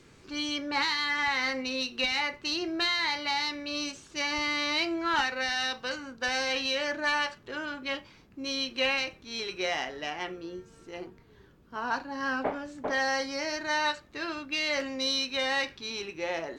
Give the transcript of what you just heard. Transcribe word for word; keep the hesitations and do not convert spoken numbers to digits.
Dimeni getimelemişsin, aramızda yırak değil, nige kilgelemişsin. Aramızda yırak değil, nige kilgelemişsin.